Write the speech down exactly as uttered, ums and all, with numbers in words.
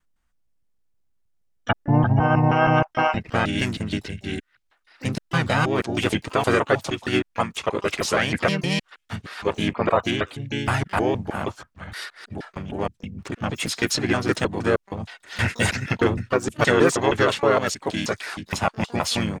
Entendi, entendi, entendi. Então, legal, eu já fui então fazer o cartão de quando tipo agora que eu saí, e quando eu aqui, aqui, ai, boa, boa, boa, boa, eu tinha esquecido de ligar uns letras boas, eu fazer, eu vou ver, eu acho que eu amo esse coisa aqui, esse sonho.